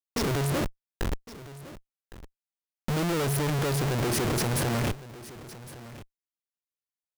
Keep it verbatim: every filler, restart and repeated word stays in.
mil novecientos setenta y siete se nos